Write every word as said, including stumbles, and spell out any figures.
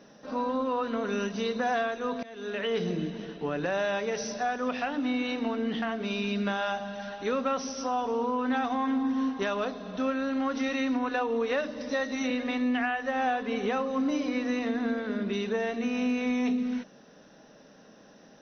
تكون الجبال كالعهن ولا يسأل حميم حميما يبصرونهم يود المجرم لو يفتدي من عذاب يومئذ ببنيه